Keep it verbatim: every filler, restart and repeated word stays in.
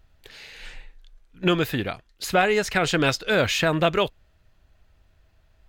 Nummer fyra. Sveriges kanske mest ökända brott